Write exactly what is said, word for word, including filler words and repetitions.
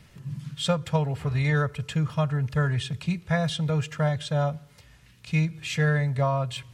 subtotal for the year up to two hundred thirty. So keep passing those tracts out. Keep sharing God's